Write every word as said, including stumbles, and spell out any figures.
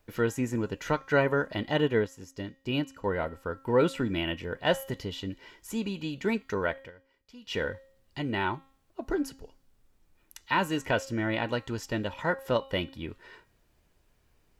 for a season with a truck driver, an editor assistant, dance choreographer, grocery manager, esthetician, C B D drink director, teacher, and now a principal. As is customary, I'd like to extend a heartfelt thank you